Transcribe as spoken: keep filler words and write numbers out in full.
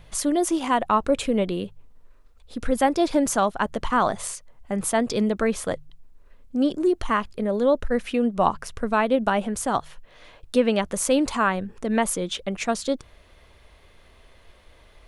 As soon as he had opportunity, he presented himself at the palace and sent in the bracelet, neatly packed in a little perfumed box provided by himself, giving at the same time the message entrusted